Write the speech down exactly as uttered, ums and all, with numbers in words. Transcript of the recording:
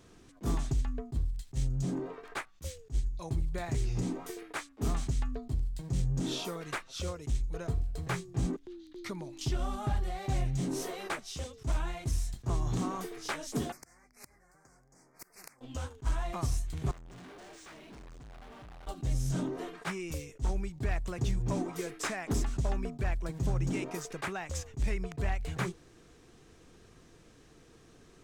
Uh. Oh, me back. Uh. Shorty, shorty, what up? Come on. Shorty, say what's your price? Uh-huh. Just to my eyes. Uh, uh. Owe me something. Yeah, owe me back like you owe your tax. Owe me back like forty acres to blacks. Pay me back when